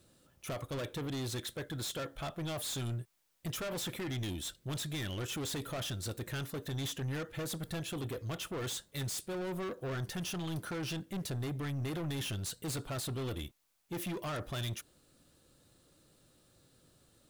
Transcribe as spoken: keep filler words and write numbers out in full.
Tropical activity is expected to start popping off soon. In travel security news, once again, Alerts U S A cautions that the conflict in Eastern Europe has the potential to get much worse, and spillover or intentional incursion into neighboring NATO nations is a possibility. If you are planning